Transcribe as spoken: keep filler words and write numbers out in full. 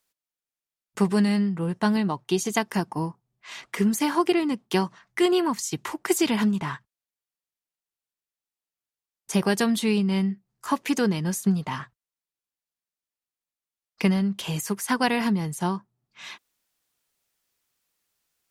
부부는 롤빵을 먹기 시작하고 금세 허기를 느껴 끊임없이 포크질을 합니다. 제과점 주인은 커피도 내놓습니다. 그는 계속 사과를 하면서